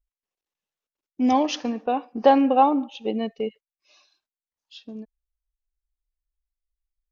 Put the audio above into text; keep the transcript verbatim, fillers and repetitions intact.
Non, je connais pas. Dan Brown, je vais noter. Je vais noter.